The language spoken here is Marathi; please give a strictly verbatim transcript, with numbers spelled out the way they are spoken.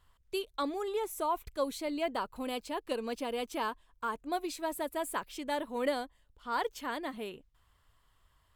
ती अमूल्य सॉफ्ट कौशल्यं दाखवण्याच्या कर्मचाऱ्याच्या आत्मविश्वासाचा साक्षीदार होणं फार छान आहे.